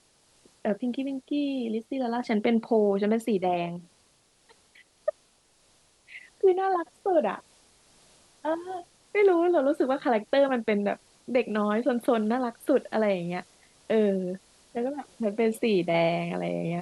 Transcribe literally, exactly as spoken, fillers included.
เออพิงกี้พิงกี้ลิซซี่ลาล่าฉันเป็นโพลฉันเป็นสีแดงคือน่ารักสุดอ่ะเออไม่รู้เรารู้สึกว่าคาแรคเตอร์มันเป็นแบบเด็กน้อยซนๆน่ารักสุดอะไรอย่างเงี้ยเออแล้วก็แบบมันเป็นสีแดงอะไรอย่างเงี้ย